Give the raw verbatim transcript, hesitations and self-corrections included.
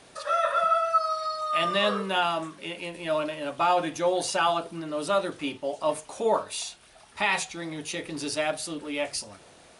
And then, um, in, you know, in, in a bow to Joel Salatin and those other people, of course, pasturing your chickens is absolutely excellent.